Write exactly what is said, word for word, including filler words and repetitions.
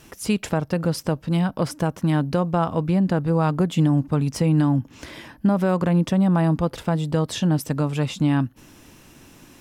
sekcji czwartego stopnia ostatnia doba objęta była godziną policyjną. Nowe ograniczenia mają potrwać do trzynastego września.